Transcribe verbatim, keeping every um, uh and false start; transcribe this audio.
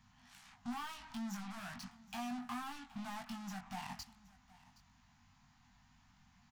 Why in the world am I not in the bed?